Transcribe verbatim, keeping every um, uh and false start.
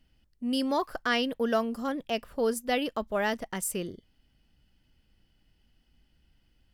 নিমখ আইন উলংঘন এক ফৌজদাৰী অপৰাধ আছিল।